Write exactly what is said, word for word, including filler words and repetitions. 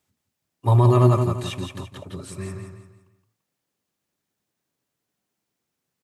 ままならなくなってしまったってことですね。